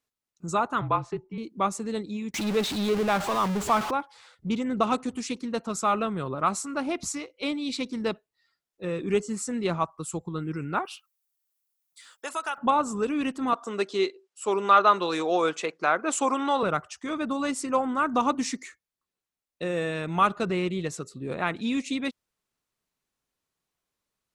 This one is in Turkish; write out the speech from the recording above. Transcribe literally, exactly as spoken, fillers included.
Zaten bahsettiği, bahsedilen i üç, i beş, i yediler falan bu farklar birini daha kötü şekilde tasarlamıyorlar. Aslında hepsi en iyi şekilde e, üretilsin diye hatta sokulan ürünler. Ve fakat bazıları üretim hattındaki sorunlardan dolayı o ölçeklerde sorunlu olarak çıkıyor ve dolayısıyla onlar daha düşük e, marka değeriyle satılıyor. Yani i üç, i beş